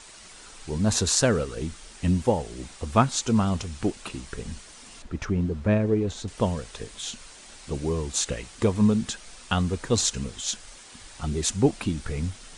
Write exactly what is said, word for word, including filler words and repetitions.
will necessarily involve a vast amount of bookkeeping between the various authorities, the World State Government and the customers, and this bookkeeping